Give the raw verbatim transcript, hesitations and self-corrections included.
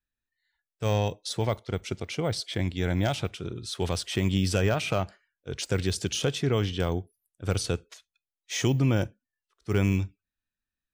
to słowa, które przytoczyłaś z księgi Jeremiasza, czy słowa z księgi Izajasza, czterdziesty trzeci rozdział, werset siódmy, w którym